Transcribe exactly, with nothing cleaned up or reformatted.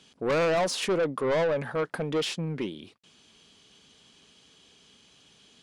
Where else should a girl in her condition be?